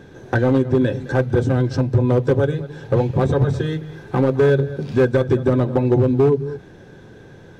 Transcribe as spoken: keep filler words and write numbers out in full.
আগামী দিনে খাদ্য স্বয়ংসম্পূর্ণ হতে পারি এবং পাশাপাশি আমাদের যে জাতির জনক বঙ্গবন্ধু